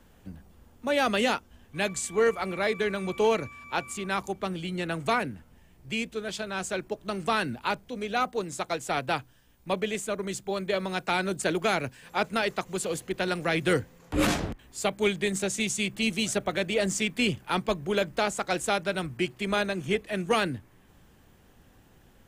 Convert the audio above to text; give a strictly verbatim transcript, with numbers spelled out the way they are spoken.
Maya-maya, nag-swerve ang rider ng motor at sinakop ang linya ng van. Dito na siya nasalpok ng van at tumilapon sa kalsada. Mabilis na rumisponde ang mga tanod sa lugar at naitakbo sa ospital ang rider. Sapul din sa C C T V sa Pagadian City ang pagbulagta sa kalsada ng biktima ng hit and run.